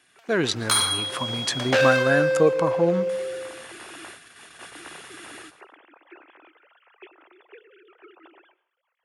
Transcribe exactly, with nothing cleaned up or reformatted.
There is no need for me to leave my Lanthorpe home.